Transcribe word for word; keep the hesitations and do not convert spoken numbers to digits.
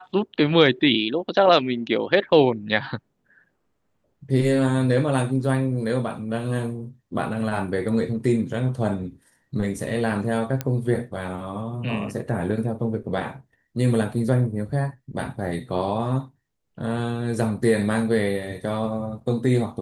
rút cái mười tỷ lúc chắc là mình kiểu hết hồn nhỉ. Thì à, nếu mà làm kinh doanh, nếu mà bạn đang bạn đang làm về công nghệ thông tin rất là thuần, mình sẽ làm theo các công việc và nó họ Ừ. sẽ trả lương theo công việc của bạn. Nhưng mà làm kinh doanh thì nó khác, bạn phải có à, dòng tiền mang về cho công ty hoặc